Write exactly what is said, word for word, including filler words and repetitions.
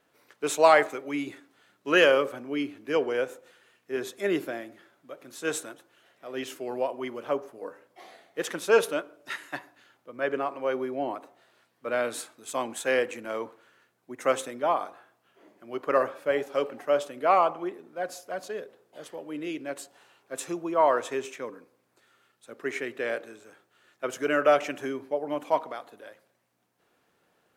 This life that we live and we deal with is anything but consistent, at least for what we would hope for. It's consistent, but maybe not in the way we want. But as the song said, you know, we trust in God. And we put our faith, hope, and trust in God. We, that's that's it. That's what we need, and that's that's who we are as His children. So I appreciate that. That was a good introduction to what we're going to talk about today.